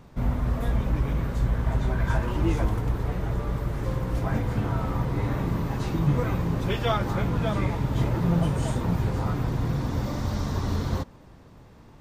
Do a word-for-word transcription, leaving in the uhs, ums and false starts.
제자, 제무자는